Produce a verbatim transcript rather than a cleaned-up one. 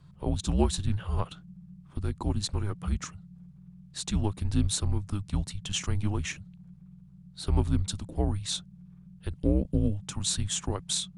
I was delighted in heart, for that god is not our patron. Still I condemned some of the guilty to strangulation, some of them to the quarries, and all all to receive stripes.